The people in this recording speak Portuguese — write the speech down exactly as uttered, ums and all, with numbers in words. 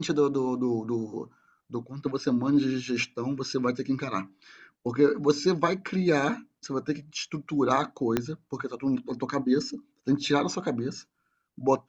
do, do, do, do, do quanto você manja de gestão, você vai ter que encarar. Porque você vai criar, você vai ter que estruturar a coisa, porque tá tudo na tua cabeça, tem que tirar da sua cabeça, botar